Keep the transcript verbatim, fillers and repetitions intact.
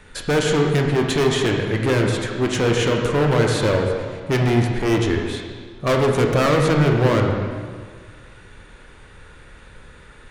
special imputation against which I shall throw myself in these pages. Out of the thousand and one